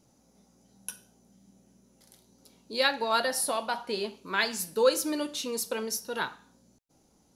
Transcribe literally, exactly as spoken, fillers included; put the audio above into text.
E agora é só bater mais dois minutinhos para misturar.